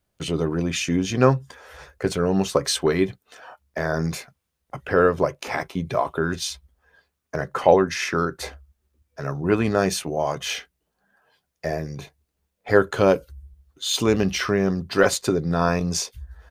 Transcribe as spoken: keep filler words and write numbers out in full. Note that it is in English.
Those are the really shoes, you know, because they're almost like suede, and a pair of like khaki Dockers and a collared shirt and a really nice watch and haircut, slim and trim, dressed to the nines.